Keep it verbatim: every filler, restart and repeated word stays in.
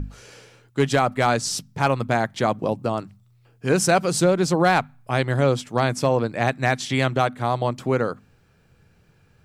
Good job, guys. Pat on the back. Job well done. This episode is a wrap. I am your host, Ryan Sullivan, at nats g m dot com on Twitter.